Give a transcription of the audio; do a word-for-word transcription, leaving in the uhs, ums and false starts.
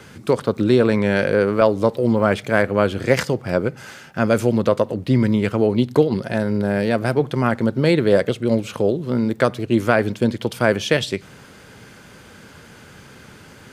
Toch dat leerlingen uh, wel dat onderwijs krijgen waar ze recht op hebben. En wij vonden dat dat op die manier gewoon niet kon. En uh, ja, we hebben ook te maken met medewerkers bij ons op school in de categorie vijfentwintig tot vijfenzestig.